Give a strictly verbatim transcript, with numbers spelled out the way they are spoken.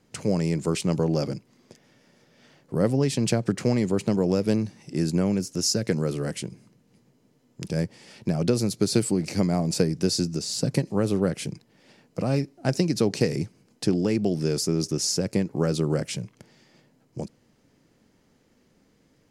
twenty and verse number eleven. Revelation chapter twenty, verse number eleven is known as the second resurrection. Okay? Now, it doesn't specifically come out and say this is the second resurrection, but I, I think it's okay to label this as the second resurrection. Well,